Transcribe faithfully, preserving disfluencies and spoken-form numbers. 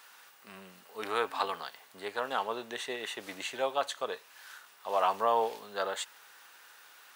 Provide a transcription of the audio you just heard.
ওইভাবে ভালো নয়, যে কারণে আমাদের দেশে এসে বিদেশিরাও কাজ করে, আবার আমরাও যারা